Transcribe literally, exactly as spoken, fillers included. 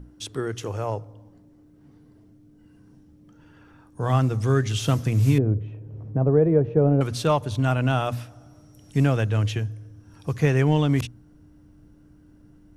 spiritual help. We're on the verge of something huge. Now, the radio show in and of itself is not enough. You know that, don't you? Okay, they won't let me